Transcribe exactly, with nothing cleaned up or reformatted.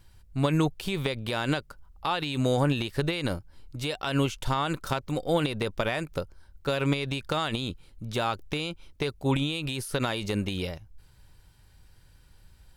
मनुक्खी वैज्ञानक हरि मोहन लिखदे न जे अनुश्ठान खत्म होने दे परैंत्त करमें दी क्हानी जागतें ते कुड़ियें गी सनाई जंदी ऐ।